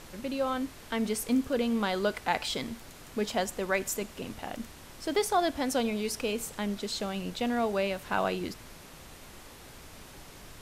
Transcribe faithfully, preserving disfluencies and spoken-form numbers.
video on. I'm just inputting my look action, which has the right stick gamepad. So this all depends on your use case. I'm just showing a general way of how I use it.